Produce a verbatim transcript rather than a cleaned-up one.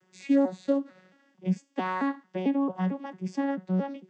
delicioso, está pero aromatizada toda mi